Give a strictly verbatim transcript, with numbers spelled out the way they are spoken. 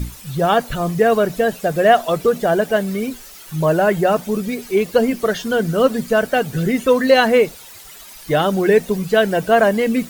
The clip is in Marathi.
या थांब्यावरच्या सगळ्या ऑटो चालकांनी मला यापूर्वी एकही प्रश्न न विचारता घरी सोडले आहे. त्यामुळे तुमच्या नकाराने मी